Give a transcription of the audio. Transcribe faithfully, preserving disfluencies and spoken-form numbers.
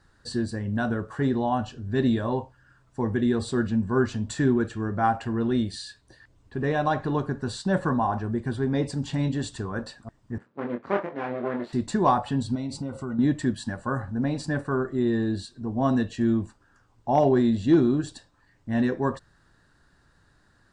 This is another pre-launch video for Video Surgeon version two, which we're about to release. Today I'd like to look at the sniffer module because we made some changes to it. When you click it now, you're going to see two options, main sniffer and YouTube sniffer. The main sniffer is the one that you've always used, and it works